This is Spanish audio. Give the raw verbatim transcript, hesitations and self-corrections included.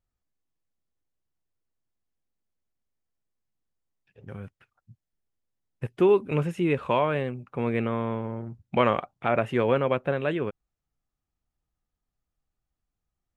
Pero estuvo, no sé si de joven, como que no. Bueno, habrá sido bueno para estar en la Juve.